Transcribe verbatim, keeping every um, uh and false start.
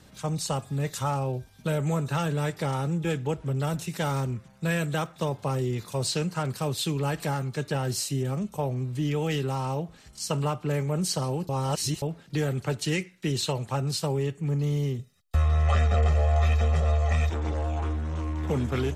คำศัพท์ในข่าวและม่วนท้ายรายการด้วยบทบรรณาธิการในอันดับต่อไปขอเชิญท่านเข้าสู่รายการกระจายเสียงของ วี โอ เอ ลาวสำหรับแรงวันเสาร์ที่เดือนพฤศจิกายนปีสองพันยี่สิบเอ็ดมื้อนี้ผลผลิต